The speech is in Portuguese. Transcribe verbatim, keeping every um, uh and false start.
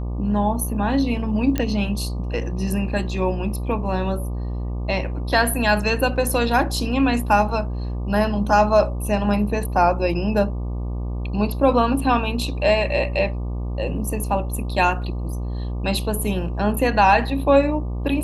Nossa, imagino, muita gente eh, desencadeou muitos problemas. É, porque assim, às vezes a pessoa já tinha, mas estava, né, não estava sendo manifestado ainda. Muitos problemas realmente é, é- é- é, não sei se fala psiquiátricos, mas tipo assim, a ansiedade foi o principal